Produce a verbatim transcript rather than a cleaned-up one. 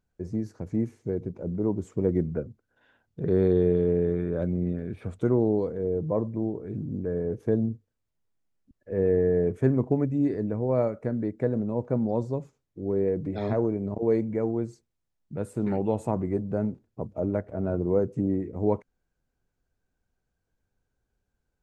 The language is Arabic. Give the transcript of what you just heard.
لذيذ خفيف، آه، تتقبله بسهولة جدا. آه، يعني شفت له آه، برضو الفيلم، آه، فيلم كوميدي اللي هو كان بيتكلم ان هو كان موظف اه. وبيحاول ان هو يتجوز، بس الموضوع صعب جدا. طب قال لك انا دلوقتي هو